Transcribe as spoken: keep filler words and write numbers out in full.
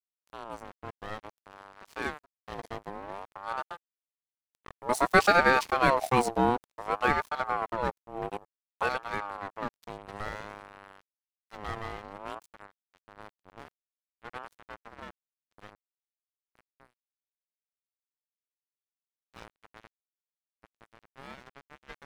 בסופו של דבר יש לנו פייסבוק, וברגע של המעבר